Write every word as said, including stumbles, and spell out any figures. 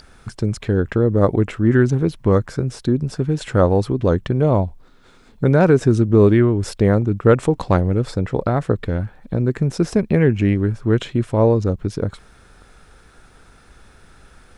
Langston's character about which readers of his books and students of his travels would like to know, and that is his ability to withstand the dreadful climate of Central Africa and the consistent energy with which he follows up his exploration.